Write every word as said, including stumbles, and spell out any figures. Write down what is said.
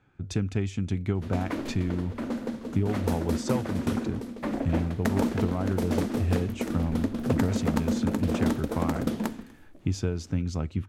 The temptation to go back to the old law was self-inflicted, and the, the writer doesn't hedge from addressing this in, in chapter five. He says things like, you've